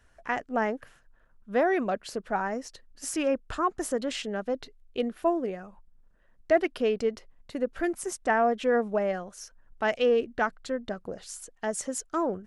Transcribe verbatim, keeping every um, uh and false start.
at length, very much surprised to see a pompous edition of it in folio, dedicated to the Princess Dowager of Wales by a Doctor Douglas as his own.